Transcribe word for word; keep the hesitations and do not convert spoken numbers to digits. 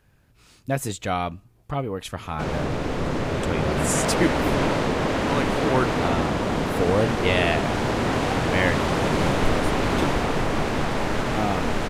That's his job. Probably works for Honda. That's stupid. Like Ford. Uh, Ford? Yeah. American. Um,